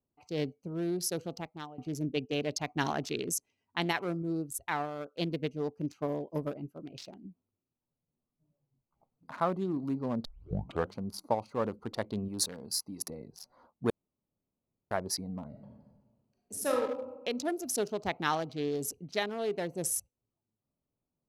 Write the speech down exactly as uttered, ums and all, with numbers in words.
through social technologies and big data technologies, and that removes our individual control over information. How do legal instructions fall short of protecting users these days with privacy in mind? So, in terms of social technologies, generally there's this